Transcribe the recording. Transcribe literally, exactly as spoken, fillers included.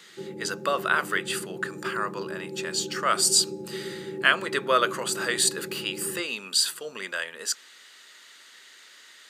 is above average for comparable N H S trusts. And we did well across the host of key themes, formerly known as